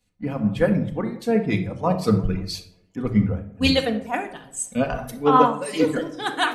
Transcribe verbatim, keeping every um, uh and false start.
You haven't changed. What are you taking? I'd like some, please. You're looking great. We live in paradise. Yeah. Well, oh. There you go.